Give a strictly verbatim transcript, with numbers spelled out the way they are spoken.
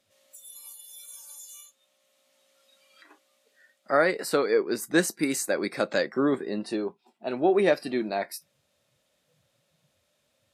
Alright, so it was this piece that we cut that groove into, and what we have to do next